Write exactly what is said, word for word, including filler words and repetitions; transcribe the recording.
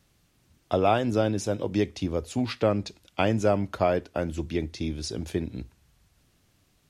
Alleinsein ist ein objektiver Zustand, Einsamkeit ein subjektives Empfinden.